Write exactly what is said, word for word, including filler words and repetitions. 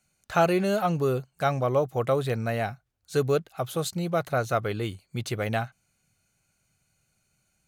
थारैनो आंबो गांबाल भतआव जेन्नाया जोबोद आबससनि बाथ्रा जाबायलै मिथिबायना।